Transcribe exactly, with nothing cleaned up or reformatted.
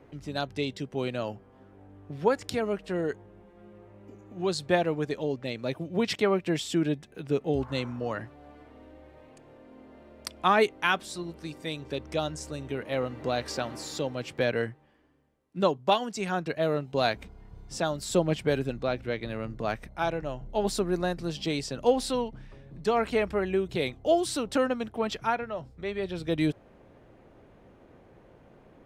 in update two point oh, what character was better with the old name? Like, which character suited the old name more? I absolutely think that Gunslinger Erron Black sounds so much better. No, Bounty Hunter Erron Black sounds so much better than Black Dragon Erron Black. I don't know. Also Relentless Jason. Also Dark Emperor Liu Kang. Also Tournament Quench. I don't know. Maybe I just got used.